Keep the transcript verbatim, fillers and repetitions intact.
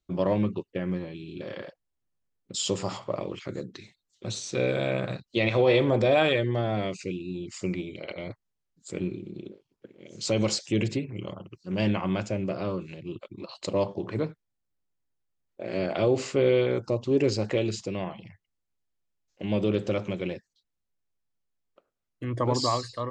البرامج وبتعمل ال- الصفح بقى والحاجات دي. بس آه، يعني هو يا اما ده يا اما في ال في ال في السايبر سكيورتي اللي هو الامان عامه بقى، وان ال- الاختراق وكده، آه، او في تطوير الذكاء الاصطناعي يعني. هم دول الثلاث مجالات. انت برضه بس عاوز